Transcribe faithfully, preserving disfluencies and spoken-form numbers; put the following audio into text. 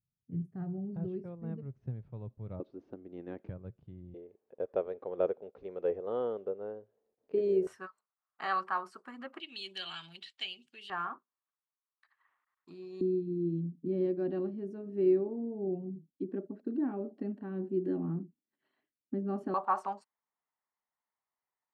Eles estavam os Acho dois. que eu perde- lembro que você me falou por alto dessa menina, é aquela que eh, tava incomodada com o clima da Irlanda, né? Queria. Isso. Ela tava super deprimida lá há muito tempo já. E, e aí agora ela resolveu ir para Portugal, tentar a vida lá. Mas nossa, ela passa uns